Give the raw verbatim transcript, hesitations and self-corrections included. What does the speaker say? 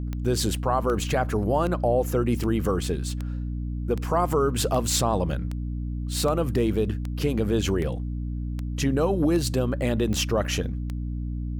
This is Proverbs chapter one, all thirty-three verses. The Proverbs of Solomon, son of David, king of Israel. To know wisdom and instruction.